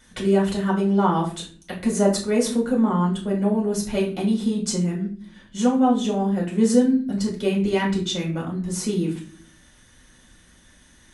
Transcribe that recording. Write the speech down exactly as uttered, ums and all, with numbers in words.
After having laughed at Cosette's graceful command when no one was paying any heed to him, Jean Valjean had risen and had gained the antechamber unperceived.